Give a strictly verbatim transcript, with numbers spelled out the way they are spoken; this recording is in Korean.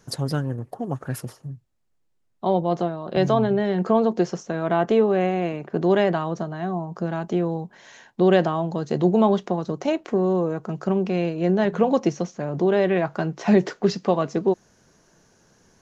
저장해놓고 막 그랬었어요. 어, 맞아요. 음, 예전에는 그런 적도 있었어요. 라디오에 그 노래 나오잖아요. 그 라디오 노래 나온 거 이제 녹음하고 싶어가지고 테이프 약간 그런 게 옛날에 그런 것도 있었어요. 노래를 약간 잘 듣고 싶어가지고